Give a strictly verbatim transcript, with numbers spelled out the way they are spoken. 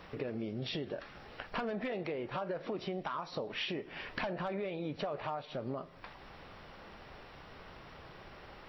一个明智的。他们便给他的父亲打手势，看他愿意叫他什么。